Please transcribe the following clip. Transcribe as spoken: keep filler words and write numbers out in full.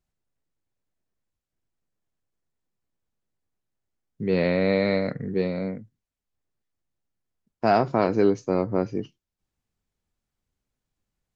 Bien, bien. Estaba fácil, estaba fácil.